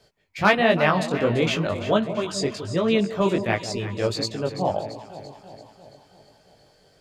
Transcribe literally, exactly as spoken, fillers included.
China announced a donation of one point six million COVID vaccine doses to Nepal.